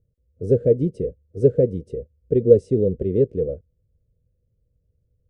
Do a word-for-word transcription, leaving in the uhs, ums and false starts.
«Заходите, заходите», — пригласил он приветливо.